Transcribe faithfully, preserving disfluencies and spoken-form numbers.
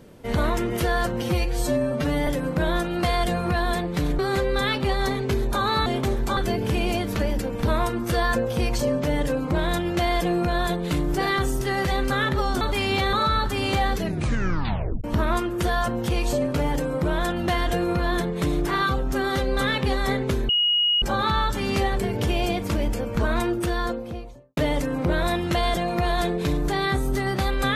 Pumped up kicks, you better run, better run. Put my gun on all the kids with the pumped up kicks, you better run, better run. Faster than my bullet, all the, all the other pumped up kicks, you better run, better run. Outrun my gun. All the other kids with the pumped up kicks, better run, better run. Faster than my